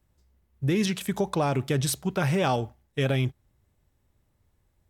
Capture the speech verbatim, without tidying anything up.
Desde que ficou claro que a disputa real era entre